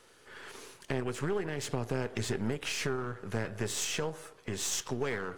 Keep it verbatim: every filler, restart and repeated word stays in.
And what's really nice about that is it makes sure that this shelf is square